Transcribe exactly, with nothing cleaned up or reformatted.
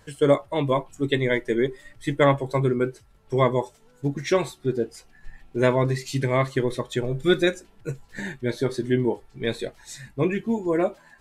juste là en bas, Flocan Y T V. Super important de le mettre pour avoir beaucoup de chance, peut-être, d'avoir des skins rares qui ressortiront, peut-être. Bien sûr, c'est de l'humour, bien sûr. Donc du coup, voilà.